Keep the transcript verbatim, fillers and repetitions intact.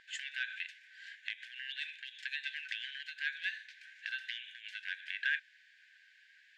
সময় থাকবে। এই পনেরো দিন পর থেকে যখন ডাউন হতে থাকবে এটার দাম কমতে থাকবে। এটা